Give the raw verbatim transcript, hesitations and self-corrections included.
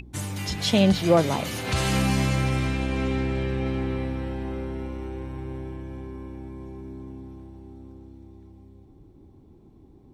to change your life.